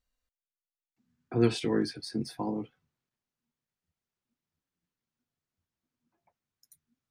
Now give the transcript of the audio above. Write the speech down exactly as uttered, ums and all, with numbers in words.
Other stories have since followed.